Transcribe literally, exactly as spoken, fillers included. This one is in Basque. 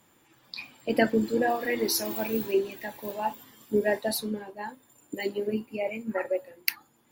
Eta kultura horren ezaugarri behinetako bat pluraltasuna da Dañobeitiaren berbetan.